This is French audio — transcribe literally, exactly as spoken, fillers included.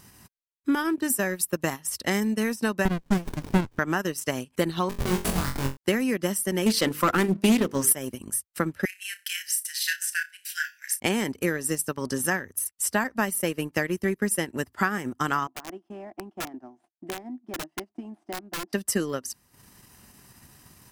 Mom deserves the best, and there's no better place for Mother's Day than Whole Foods Market. They're your destination for unbeatable savings, from premium gifts to show-stopping flowers and irresistible desserts. Start by saving thirty-three percent with Prime on all body care and candles. Then get a fifteen stem bunch of tulips